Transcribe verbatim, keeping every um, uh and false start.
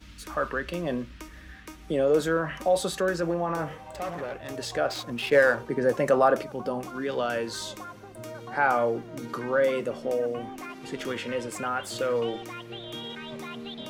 It's heartbreaking, and you know, those are also stories that we want to talk about and discuss and share, because I think a lot of people don't realize how gray the whole situation is. It's not so